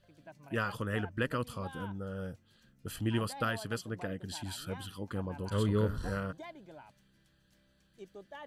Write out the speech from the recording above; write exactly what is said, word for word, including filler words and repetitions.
ja, gewoon een hele blackout gehad. En uh, mijn familie was thuis de wedstrijd aan het kijken, dus die hebben zich ook helemaal doodgestoken. Oh joh. Ja.